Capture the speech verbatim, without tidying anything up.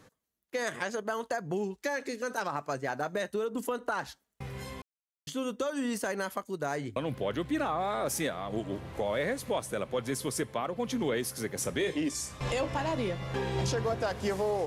Essa pergunta é burro. Quem é que cantava, rapaziada? A abertura do Fantástico. Estudo todo isso aí na faculdade. Ela não pode opinar, assim, a, o, o, qual é a resposta? Ela pode dizer se você para ou continua. É isso que você quer saber? Isso. Eu pararia. Chegou até aqui, eu vou